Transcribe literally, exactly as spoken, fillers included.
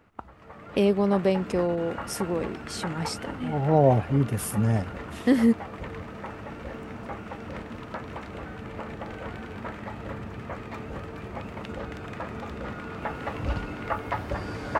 英語の勉強をすごいしましたね。ああ、いいですね。